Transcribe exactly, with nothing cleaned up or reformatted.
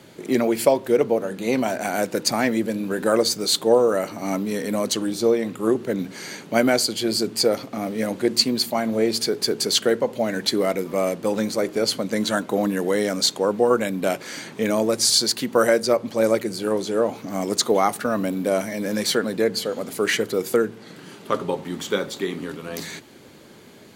You know, we felt good about our game at, at the time, even regardless of the score. Uh, um, you, you know, it's a resilient group, and my message is that, uh, um, you know, good teams find ways to, to, to scrape a point or two out of uh, buildings like this when things aren't going your way on the scoreboard. And, uh, you know, let's just keep our heads up and play like it's zero zero. Uh, let's go after them, and, uh, and, and they certainly did, starting with the first shift of the third. Talk about Bjugstad's game here tonight.